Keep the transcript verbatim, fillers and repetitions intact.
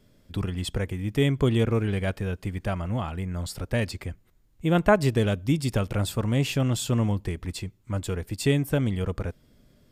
ridurre gli sprechi di tempo e gli errori legati ad attività manuali non strategiche. I vantaggi della Digital Transformation sono molteplici: maggiore efficienza, migliore operatività,